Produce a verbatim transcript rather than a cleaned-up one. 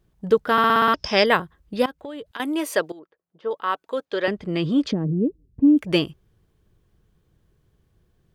दुकान, थैला या कोई अन्य सबूत जो आपको तुरंत नहीं चाहिए, फेंक दें।